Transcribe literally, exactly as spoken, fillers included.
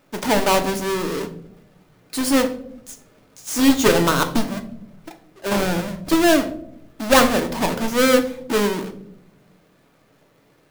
是痛到就是就是知觉麻痹，嗯，就是一样很痛，可是你